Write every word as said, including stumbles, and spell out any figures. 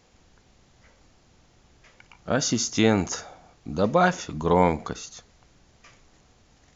ассистент добавь громкость